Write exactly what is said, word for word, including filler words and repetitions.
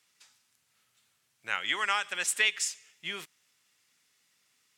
Now, you are not the mistakes you've